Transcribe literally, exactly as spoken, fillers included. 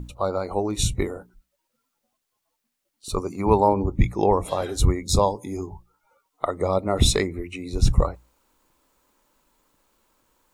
by thy Holy Spirit, so that you alone would be glorified as we exalt you, our God and our Savior, Jesus Christ.